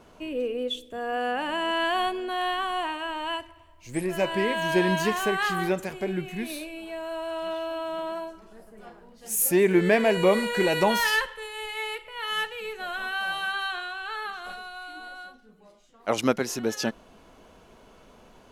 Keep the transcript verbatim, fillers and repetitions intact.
Je vais les zapper, vous allez me dire celle qui vous interpelle le plus. C'est le même album que la danse. Alors je m'appelle Sébastien.